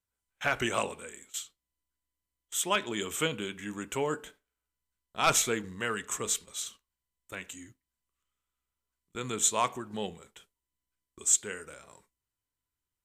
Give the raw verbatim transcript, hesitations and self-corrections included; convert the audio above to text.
Happy holidays. Slightly offended, you retort, I say Merry Christmas. Thank you. Then this awkward moment, the stare down.